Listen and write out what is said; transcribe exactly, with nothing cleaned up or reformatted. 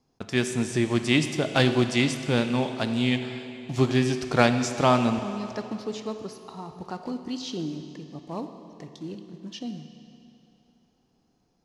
Ответственность за его действия, а его действия, ну, они выглядят крайне странно. У меня в таком случае вопрос, а по какой причине ты попал в такие отношения?